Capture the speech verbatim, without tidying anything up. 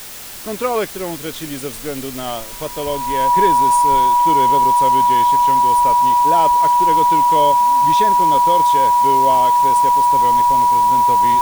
Kontrolę, którą utracili ze względu na patologię, kryzys, który we Wrocławiu dzieje się w ciągu ostatnich lat, a którego tylko wisienką na torcie była kwestia postawionych panu prezydentowi